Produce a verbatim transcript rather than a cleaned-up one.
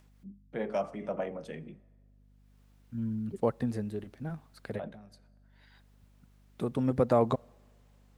पे काफी तबाही मचेगी। फोर्टीन सेंचुरी पे ना, करेक्ट आंसर। तो तुम्हें पता होगा